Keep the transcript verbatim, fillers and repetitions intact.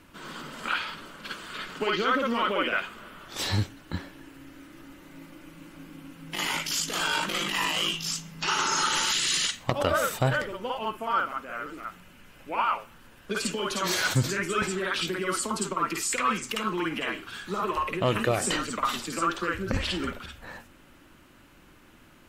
Wait, did I go the right way there? Exterminate! What oh, the fuck? There's a lot on fire back there, isn't there? Wow. Little boy told me that today's laser reaction video is sponsored by Disguised Gambling Game. Level up in an oh, God. Designed to create an addiction loop.